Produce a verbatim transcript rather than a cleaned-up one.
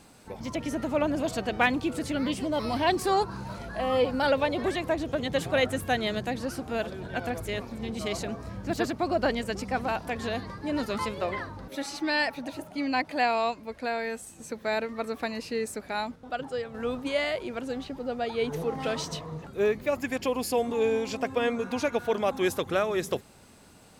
Dzieciaki zadowolone, zwłaszcza te bańki. Przed chwilą byliśmy na dmuchańcu, e, malowanie buziek, także pewnie też w kolejce staniemy. Także super atrakcje w dniu dzisiejszym. Zwłaszcza, że pogoda nie za ciekawa, także nie nudzą się w domu. Przyszliśmy przede wszystkim na Kleo, bo Kleo jest super, bardzo fajnie się jej słucha. Bardzo ją lubię i bardzo mi się podoba jej twórczość. Gwiazdy wieczoru są, że tak powiem, dużego formatu. Jest to Kleo, jest to